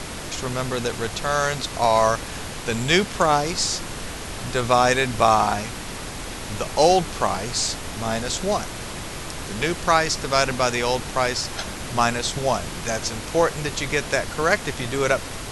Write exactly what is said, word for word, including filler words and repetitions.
Just remember that returns are the new price divided by the old price minus one. The new price divided by the old price minus one. That's important that you get that correct. If you do it up